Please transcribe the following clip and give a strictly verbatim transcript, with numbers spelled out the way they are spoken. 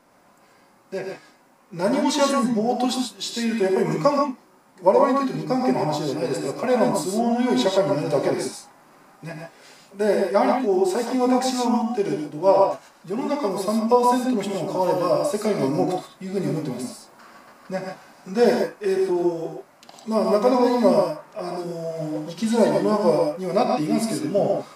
で、何も知らずにぼーっとしていると、やっぱり無関我々にとって無関係な話ではないですから、彼らの都合の良い社会になるだけです。ね、で、やはりこう最近私が思っていることは、世の中の さんパーセント の人が変われば世界が動くというふうに思っています。ね、で、えーとまあ、なかなか今、あのー、生きづらい世の中にはなっていますけれども、